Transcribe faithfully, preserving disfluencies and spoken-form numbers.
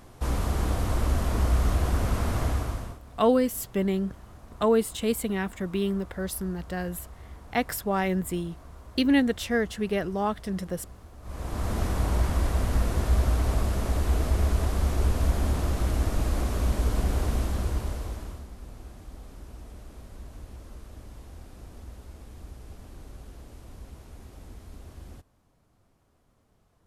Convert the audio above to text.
Always spinning, always chasing after being the person that does X, Y, and Z. Even in the church, we get locked into this